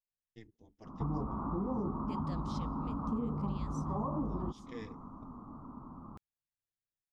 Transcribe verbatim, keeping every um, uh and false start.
E pô, partimos a mão. Tentamos sempre mentir a criança. Acho que é